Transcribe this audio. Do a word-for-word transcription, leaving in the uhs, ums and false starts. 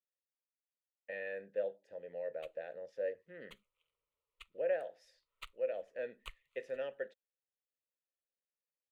And they'll tell me more about that, and I'll say, hmm, what else? What else? And it's an opportunity